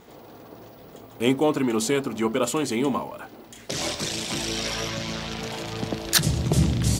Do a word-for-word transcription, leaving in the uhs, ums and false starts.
Encontre-me no centro de operações em uma hora.